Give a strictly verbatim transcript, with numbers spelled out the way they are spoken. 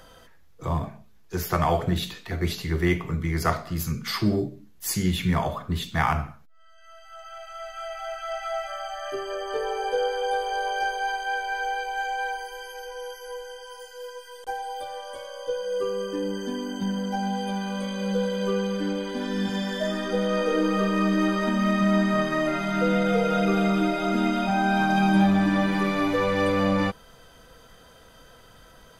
äh, ist dann auch nicht der richtige Weg. Und wie gesagt, diesen Schuh ziehe ich mir auch nicht mehr an.